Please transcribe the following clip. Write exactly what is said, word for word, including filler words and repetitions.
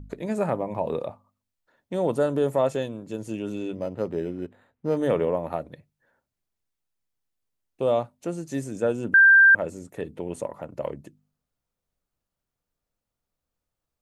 应该是还蛮好的啊。因为我在那边发现一件事，就是蛮特别，就是那边没有流浪汉呢。对啊，就是即使在日本，还是可以多少看到一点。